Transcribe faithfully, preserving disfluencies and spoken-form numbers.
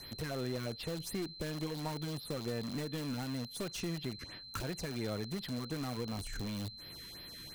이탈리아 첼시 벤조 모든 속에 내든 안에 소치직 가르치기 어려지 모든 나로 나중에